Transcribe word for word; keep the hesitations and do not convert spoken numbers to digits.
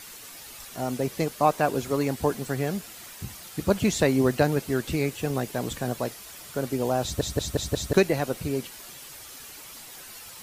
Um, they think, thought that was really important for him. What did you say? You were done with your T H M? Like that was kind of like going to be the last. This, this, this, this. Good to have a P H D.